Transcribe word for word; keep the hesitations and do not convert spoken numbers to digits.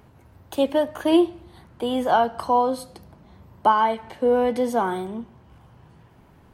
Typically, these are caused by poor design.